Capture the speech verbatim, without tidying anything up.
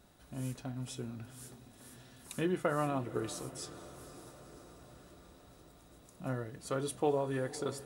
anytime soon. Maybe if I run out of bracelets. Alright, so I just pulled all the excess